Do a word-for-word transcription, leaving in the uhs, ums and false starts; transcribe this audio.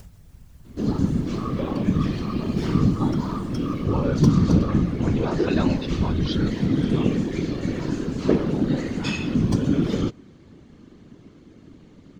我一般分两种情况，就是